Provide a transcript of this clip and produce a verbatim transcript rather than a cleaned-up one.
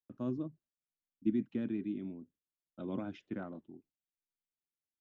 طازة دي بتجري ريقي موت، فبروح اشتري على طول.